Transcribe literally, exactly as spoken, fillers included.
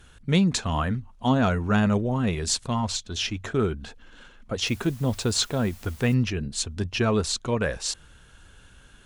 Meantime, Io ran away as fast as she could, but she could not escape the vengeance of the jealous goddess.